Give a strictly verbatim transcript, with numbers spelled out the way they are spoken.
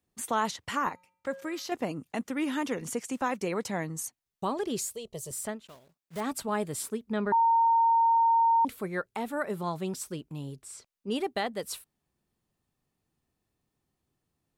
slash pack for free shipping and three sixty-five day returns. Quality sleep is essential. That's why the Sleep Number for your ever-evolving sleep needs. Need a bed that's